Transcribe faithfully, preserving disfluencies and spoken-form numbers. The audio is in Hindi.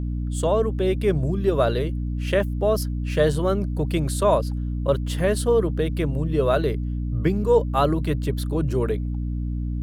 सौ रुपये के मूल्य वाले शेफ़बॉस शेज़वान कुकिंग सॉस और छः सौ रुपये के मूल्य वाले बिंगो आलू के चिप्स को जोड़ें।